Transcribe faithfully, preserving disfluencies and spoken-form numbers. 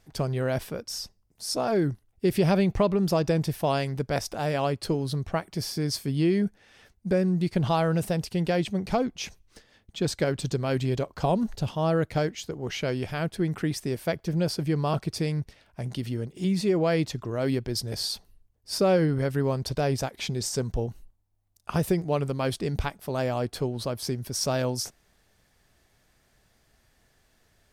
on your efforts. So, if you're having problems identifying the best A I tools and practices for you, then you can hire an authentic engagement coach. Just go to demodia dot com to hire a coach that will show you how to increase the effectiveness of your marketing and give you an easier way to grow your business. So, everyone, today's action is simple. I think one of the most impactful A I tools I've seen for sales